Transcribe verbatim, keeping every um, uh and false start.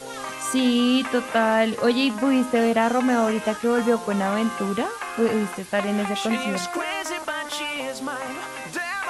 Sí, total. Oye, ¿y pudiste ver a Romeo ahorita que volvió con Aventura? ¿Pudiste estar en ese concierto?